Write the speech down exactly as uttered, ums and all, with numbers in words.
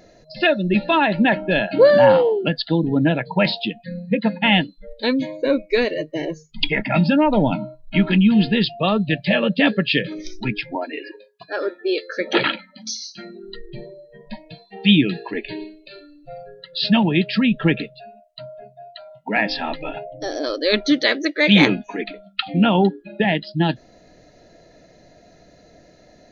seventy-five nectar. Woo! Now, let's go to another question. Pick a pen. I'm so good at this. Here comes another one. You can use this bug to tell a temperature. Which one is it? That would be a cricket. Field cricket. Snowy tree cricket. Grasshopper. Uh-oh, there are two types of crickets. Field cricket. No, that's not